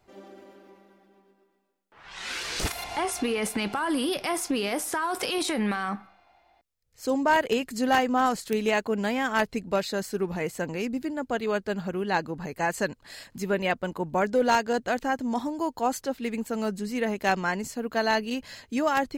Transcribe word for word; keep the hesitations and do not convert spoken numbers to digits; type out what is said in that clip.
SBS Nepali SBS south एशियनमा सोमबार एक जुलाईमा अस्ट्रेलियाको नयाँ आर्थिक वर्ष शुरू भएसँगै विभिन्न परिवर्तनहरू लागू भएका छन्। जीवनयापनको बढ्दो लागत अर्थात महँगो कस्ट अफ लिभिङसँग जुझिरहेका मानिसहरूका लागि यो आर्थिक